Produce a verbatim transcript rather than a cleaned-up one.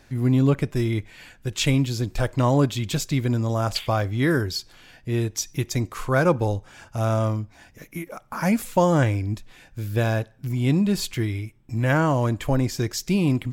When you look at the the changes in technology, just even in the last five years, it's it's incredible. Um, I find that the industry now in twenty sixteen